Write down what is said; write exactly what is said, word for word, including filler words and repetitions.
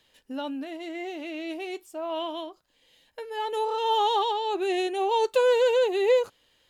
לנצח, והנורא בנותך